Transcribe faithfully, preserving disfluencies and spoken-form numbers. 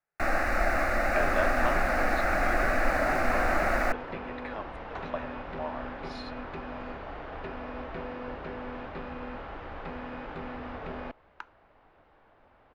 And that conference computer, the thing had come from the planet Mars.